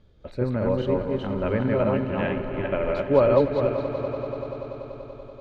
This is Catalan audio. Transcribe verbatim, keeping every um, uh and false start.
El seu negoci és en la venda de maquinari i per a les quals